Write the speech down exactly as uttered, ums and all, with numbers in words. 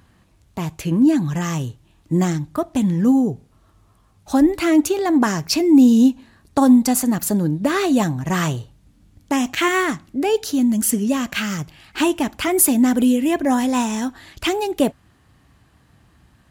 แต่ถึงอย่างไรนางก็เป็นลูกหนทางที่ลำบากเช่นนี้ตนจะสนับสนุนได้อย่างไรแต่ข้าได้เขียนหนังสืออย่าขาดให้กับท่านเสนาบดีเรียบร้อยแล้วทั้งยังเก็บ